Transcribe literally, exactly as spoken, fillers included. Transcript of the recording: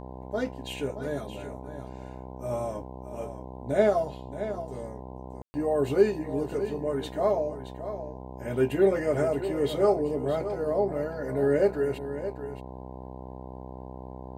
I think it's shut down now. Uh, uh, now, now the Q R Z, you can look up somebody's call, and they generally got how to Q S L with them right there on there, and their address, their address.